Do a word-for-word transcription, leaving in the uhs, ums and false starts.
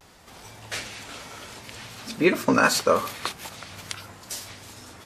It's a beautiful nest though.